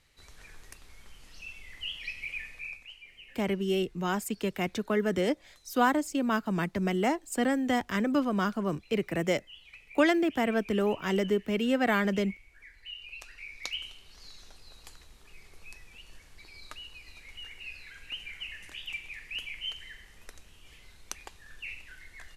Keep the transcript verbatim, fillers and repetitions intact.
கருவியை வாசிக்க கற்றுக்கொள்வது சுவாரஸ்யமாக மட்டுமல்ல, சிறந்த அனுபவமாகவும் இருக்கிறது. குழந்தை பருவத்திலோ அல்லது பெரியவரானதன்